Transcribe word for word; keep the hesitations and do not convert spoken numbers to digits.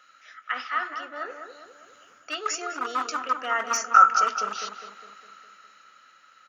I have given things you need to prepare this object in